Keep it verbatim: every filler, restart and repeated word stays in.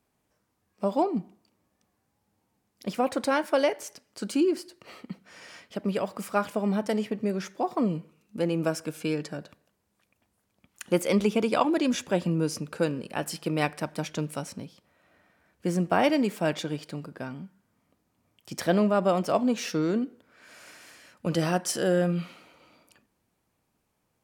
Warum? Ich war total verletzt, zutiefst. Ich habe mich auch gefragt, warum hat er nicht mit mir gesprochen, wenn ihm was gefehlt hat. Letztendlich hätte ich auch mit ihm sprechen müssen können, als ich gemerkt habe, da stimmt was nicht. Wir sind beide in die falsche Richtung gegangen. Die Trennung war bei uns auch nicht schön. Und er hat äh,